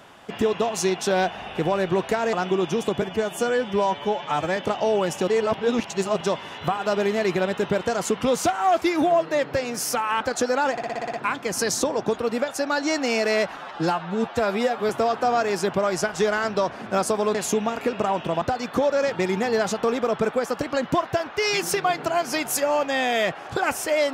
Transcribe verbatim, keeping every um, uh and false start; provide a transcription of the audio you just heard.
Teodosic che vuole bloccare l'angolo giusto per piazzare il blocco, arretra Owens, Teodosic di Soggio va da Bellinelli che la mette per terra sul close out, Iwolde pensa ad accelerare anche se solo contro diverse maglie nere, la butta via questa volta Varese, però esagerando nella sua volontà su Markel Brown, trova di correre, Bellinelli lasciato libero per questa tripla importantissima in transizione, la segna.